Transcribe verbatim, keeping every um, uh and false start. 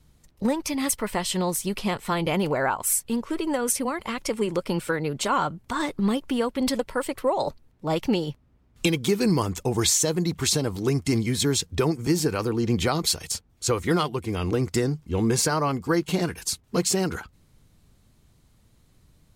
LinkedIn has professionals you can't find anywhere else, including those who aren't actively looking for a new job, but might be open to the perfect role, like me. In a given month, over seventy percent of LinkedIn users don't visit other leading job sites. So if you're not looking on LinkedIn, you'll miss out on great candidates, like Sandra.